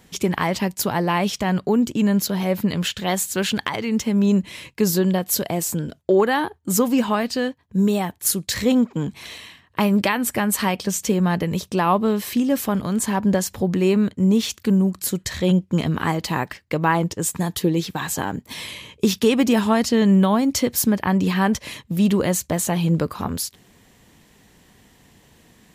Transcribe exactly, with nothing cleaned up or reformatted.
den Alltag zu erleichtern und ihnen zu helfen, im Stress zwischen all den Terminen gesünder zu essen. Oder, so wie heute, mehr zu trinken. Ein ganz, ganz heikles Thema, denn ich glaube, viele von uns haben das Problem, nicht genug zu trinken im Alltag. Gemeint ist natürlich Wasser. Ich gebe dir heute neun Tipps mit an die Hand, wie du es besser hinbekommst.